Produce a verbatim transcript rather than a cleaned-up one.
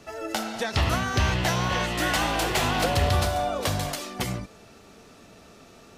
Just like I do.